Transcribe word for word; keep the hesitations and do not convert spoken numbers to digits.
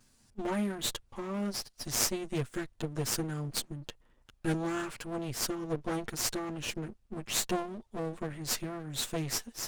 Myers paused to see the effect of this announcement, and laughed when he saw the blank astonishment which stole over his hearers' faces.